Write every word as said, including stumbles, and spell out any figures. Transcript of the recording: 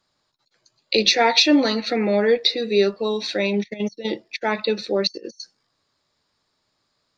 A traction link from motor to vehicle frame transmit tractive forces.